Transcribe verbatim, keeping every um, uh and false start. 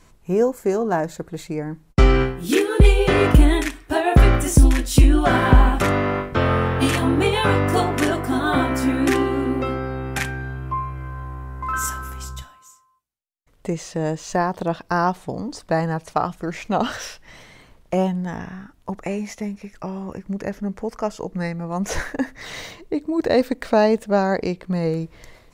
Heel veel luisterplezier! Unique and perfect is what you are. Your miracle will come true. Sophie's Choice. Het is uh, zaterdagavond, bijna twaalf uur 's nachts. En uh, opeens denk ik, oh, ik moet even een podcast opnemen, want ik moet even kwijt waar ik mee